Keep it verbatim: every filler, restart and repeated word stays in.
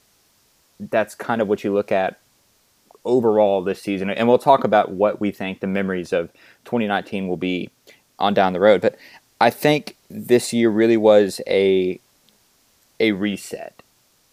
that's kind of what you look at overall this season. And we'll talk about what we think the memories of twenty nineteen will be on down the road. But I think this year really was a a reset.